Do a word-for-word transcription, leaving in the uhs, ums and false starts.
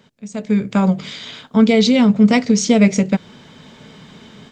Ça peut, pardon, engager un contact aussi avec cette personne.